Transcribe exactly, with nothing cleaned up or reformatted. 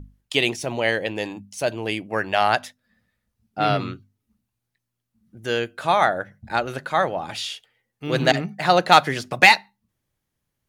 getting somewhere and then suddenly we're not. Mm-hmm. Um, the car out of the car wash mm-hmm. when that helicopter just bap